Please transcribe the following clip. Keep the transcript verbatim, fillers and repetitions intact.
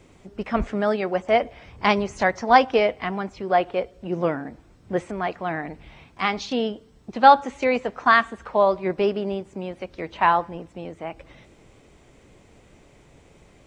become familiar with it, and you start to like it, and once you like it, you learn. Listen, like, learn. And she developed a series of classes called Your Baby Needs Music, Your Child Needs Music.